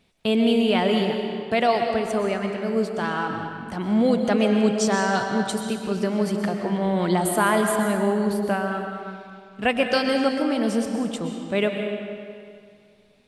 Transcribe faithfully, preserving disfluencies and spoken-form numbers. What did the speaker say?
en mi día a día, pero pues obviamente me gusta muy, también mucha, muchos tipos de música, como la salsa me gusta, reggaetón es lo que menos escucho, pero